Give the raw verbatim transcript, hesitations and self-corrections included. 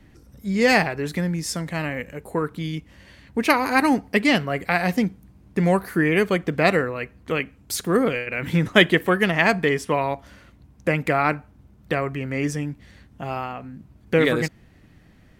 Yeah, there's going to be some kind of a quirky, which I, I don't, again, like, I, I think the more creative, like, the better. Like, like screw it. I mean, like, if we're going to have baseball, thank God, that would be amazing. Um, but yeah, if we're gonna...